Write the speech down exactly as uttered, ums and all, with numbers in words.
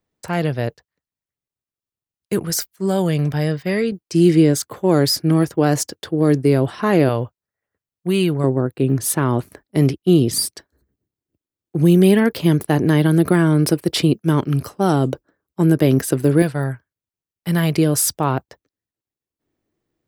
side of it. It was flowing by a very devious course northwest toward the Ohio. We were working south and east. We made our camp that night on the grounds of the Cheat Mountain Club on the banks of the river, an ideal spot.